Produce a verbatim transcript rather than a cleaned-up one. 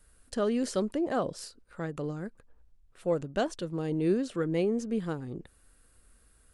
"Tell you something else," cried the Lark, "for the best of my news remains behind."